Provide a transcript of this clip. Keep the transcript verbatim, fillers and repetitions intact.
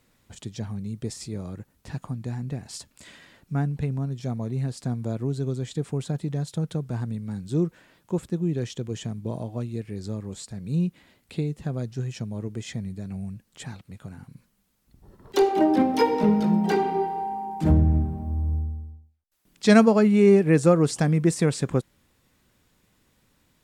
جهانی بسیار تکان دهنده است. من پیمان جمالی هستم و روز گذشته فرصتی دست داد تا به همین منظور گفتگویی داشته باشم با آقای رضا رستمی که توجه شما رو به شنیدن اون جلب می‌کنم. جناب آقای رضا رستمی، بسیار سپاس.